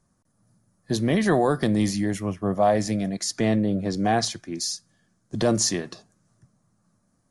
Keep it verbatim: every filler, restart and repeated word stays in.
His major work in these years was revising and expanding his masterpiece, the Dunciad.